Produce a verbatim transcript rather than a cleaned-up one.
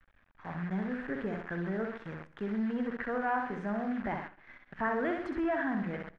I'll never forget the little kid giving me the coat off his own back. If I live to be a hundred,